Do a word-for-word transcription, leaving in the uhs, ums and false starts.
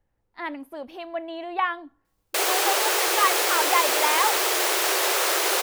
อ่านหนังสือพิมพ์วันนี้หรือยังดูว่ามันกลายเป็นข่าวใหญ่ไปแล้ว